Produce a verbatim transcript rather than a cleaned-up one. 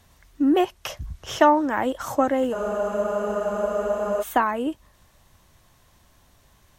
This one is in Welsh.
Mic llongau chwaraeon thai